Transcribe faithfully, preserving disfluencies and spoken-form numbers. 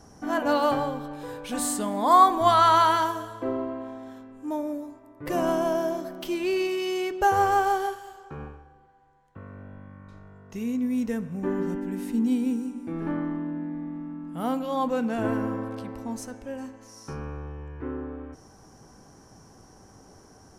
Alors je sens en moi mon cœur qui bat. Des nuits d'amour à plus finir, un grand bonheur qui prend sa place.